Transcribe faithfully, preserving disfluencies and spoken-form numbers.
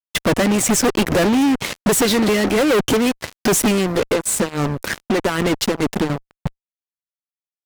ਪਤਾ ਨਹੀਂ ਸੀ। ਸੋ ਇੱਕਦਮ ਹੀ ਡਿਸੀਜਨ ਲਿਆ ਗਿਆ ਕਿ ਵੀ ਤੁਸੀਂ ਇਸ ਮੈਦਾਨ ਵਿੱਚ ਉਤਰੇ ਹੋ?